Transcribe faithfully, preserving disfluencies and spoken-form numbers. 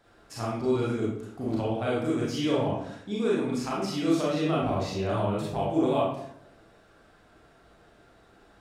长多的这个骨头还有各个肌肉哦，因为我们长期都穿一些慢跑鞋啊，去跑步的话，